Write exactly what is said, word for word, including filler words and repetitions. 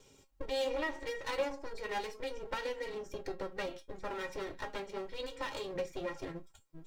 Dirige las tres áreas funcionales principales del Instituto Beck: información, atención clínica e investigación.